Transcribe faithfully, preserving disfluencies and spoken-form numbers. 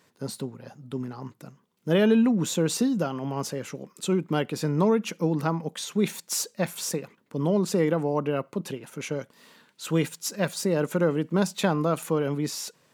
den store dominanten. När det gäller loser-sidan, om man säger så, så utmärker sig Norwich, Oldham och Swifts F C på noll segrar vardera på tre försök. Swifts F C är för övrigt mest kända för en viss